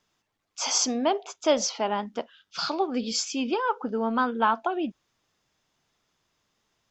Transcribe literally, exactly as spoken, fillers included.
D tasemmamt d tazefrant, texleḍ deg-s tidi akked waman n leɛṭer i d-yekkren.